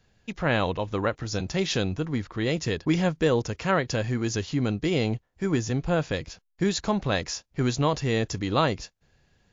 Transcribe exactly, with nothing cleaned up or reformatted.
proud of the representation that we've created. We have built a character who is a human being, who is imperfect, who's complex, who is not here to be liked.